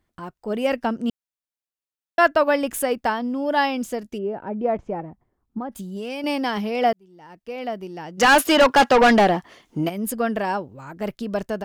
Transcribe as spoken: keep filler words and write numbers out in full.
ಆ courier company ಜಾಗಾ ತೊಗೊಳಿಕ್ ಸೈತ ನೂರಾಎಂಟ್ ಸರ್ತಿ ಅಡ್ಯಾಡ್ಸ್ಯಾರ ಮತ್ ಏನೇನ ಹೇಳದಿಲ್ಲಾ ಕೇಳದಿಲ್ಲಾ ಜಾಸ್ತಿ ರೊಕ್ಕಾ ತೊಗೊಂಡಾರ, ನೆನಸ್ಗೊಂಡ್ರ ವಾಕರ್ಕಿ ಬರ್ತದ.